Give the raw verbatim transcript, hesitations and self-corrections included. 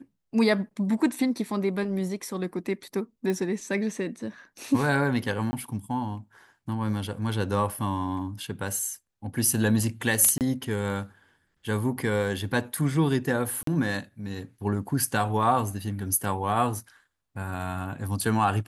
Où il y a beaucoup de films qui font des bonnes musiques sur le côté plutôt. Désolée, c'est ça que j'essaie de dire. Ouais, ouais, mais carrément, je comprends, hein. Non, ouais, moi, j'a- moi, j'adore. Enfin, je sais pas. c'est- En plus, c'est de la musique classique. euh, J'avoue que j'ai pas toujours été à fond, mais, mais pour le coup, Star Wars, des films comme Star Wars, euh, éventuellement Harry